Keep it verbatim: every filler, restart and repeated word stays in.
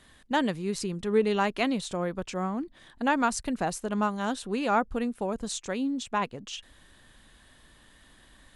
None of you seem to really like any story but your own, and I must confess that among us we are putting forth a strange baggage.